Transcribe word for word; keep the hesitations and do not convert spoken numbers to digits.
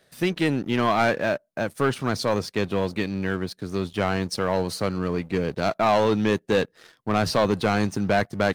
thinking, you know, I at, at first when I saw the schedule, I was getting nervous because those Giants are all of a sudden really good. I, I'll admit that when I saw the Giants in back-to-back